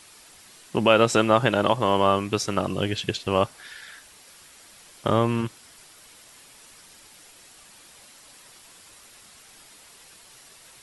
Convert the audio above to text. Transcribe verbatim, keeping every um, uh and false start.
Wobei das im Nachhinein auch nochmal ein bisschen eine andere Geschichte war. Ähm,